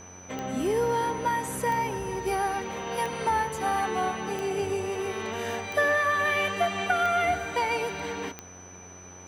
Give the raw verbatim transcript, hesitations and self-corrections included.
You are my savior in my time of need. Blinded by faith.